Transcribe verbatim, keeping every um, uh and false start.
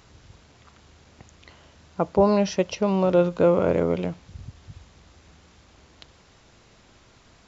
а помнишь о чем мы разговаривали